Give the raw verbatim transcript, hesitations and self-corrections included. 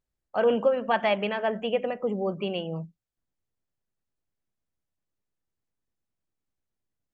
और उनको भी पता है बिना गलती के तो मैं कुछ बोलती नहीं हूँ।